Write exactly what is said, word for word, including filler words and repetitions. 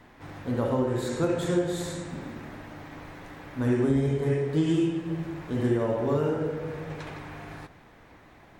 in the Holy Scriptures. May we dig deep into your word